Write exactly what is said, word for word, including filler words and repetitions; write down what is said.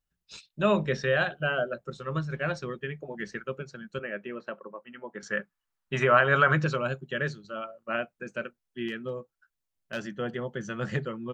No, aunque sea la- las personas más cercanas, seguro tienen como que cierto pensamiento negativo, o sea, por más mínimo que sea. Y si vas a leer la mente, solo vas a escuchar eso, o sea, vas a estar viviendo así todo el tiempo pensando que todo el mundo